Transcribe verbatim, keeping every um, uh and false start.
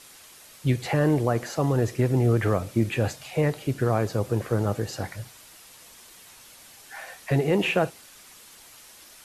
you tend, like someone has given you a drug. You just can't keep your eyes open for another second. And in shut